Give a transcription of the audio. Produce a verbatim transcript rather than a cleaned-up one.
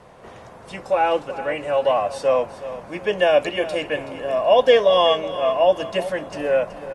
A few clouds, but the rain held off. So we've been uh, videotaping uh, all day long, uh, all the different uh,